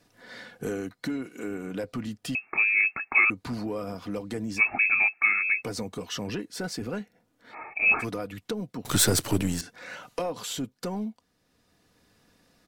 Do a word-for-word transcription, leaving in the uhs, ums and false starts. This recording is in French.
euh, que euh, la politique, le pouvoir, l'organisation n'a pas encore changé, ça c'est vrai. Il faudra du temps pour que ça se produise. Or, ce temps